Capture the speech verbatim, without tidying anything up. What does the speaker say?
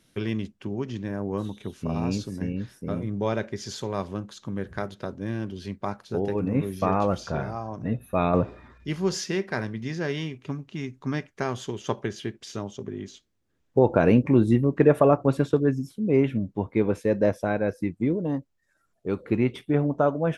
plenitude, né? Eu amo o que eu Sim, faço, né? sim, Ah, sim. Embora que esses solavancos que o mercado está dando, os impactos da Pô, nem tecnologia fala, cara. artificial, né? Nem fala. E você, cara, me diz aí como que, como é que tá a sua, sua percepção sobre isso? Pô, cara, inclusive eu queria falar com você sobre isso mesmo, porque você é dessa área civil, né? Eu queria te perguntar algumas